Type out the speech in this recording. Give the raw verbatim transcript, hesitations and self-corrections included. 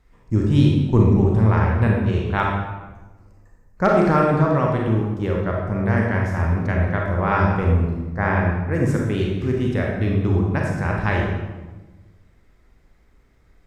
อยู่ที่คุณครูทั้งหลายนั่นเองครับครับอีกคราวนึงครับเราไปดูเกี่ยวกับทางด้านการสอนเหมือนกันนะครับแต่ว่าเป็นการเร่งสปีดเพื่อที่จะดึงดูดนักศึกษาไทย